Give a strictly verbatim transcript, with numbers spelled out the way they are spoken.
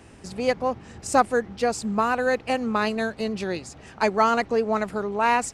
vehicle suffered just moderate and minor injuries. Ironically, one of her last